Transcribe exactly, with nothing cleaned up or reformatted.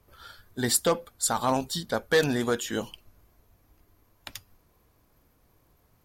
Les stops, ça ralentit à peine les voitures.